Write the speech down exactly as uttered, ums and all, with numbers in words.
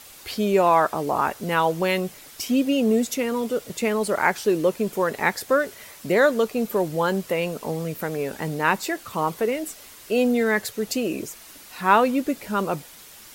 P R a lot. Now, when T V news channel, channels are actually looking for an expert, they're looking for one thing only from you, and that's your confidence in your expertise. How you become a